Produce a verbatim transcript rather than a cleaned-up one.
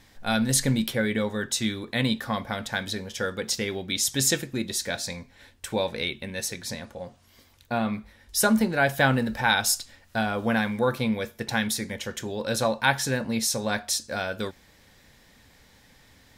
Um, this can be carried over to any compound time signature, but today we'll be specifically discussing twelve eight in this example. Um, something that I've found in the past uh, when I'm working with the time signature tool is I'll accidentally select uh, the